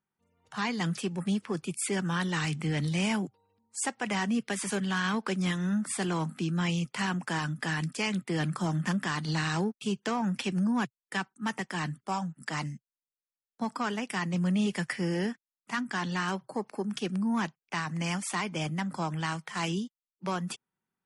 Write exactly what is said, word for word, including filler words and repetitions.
ภายหลังที่บ่มีผู้ติดเชื้อมาหลายเดือนแล้วสัปดาห์นี้ประชาชนลาวก็ยังฉลองปีใหม่ท่ามกลางการแจ้งเตือนของทางการลาวที่ต้องเข้มงวดกับมาตรการป้องกันหัวข้อรายการในมื้อนี้ก็คือทางการลาวควบคุมเข้มงวดตามแนวชายแดนน้ำของลาวไทยบอน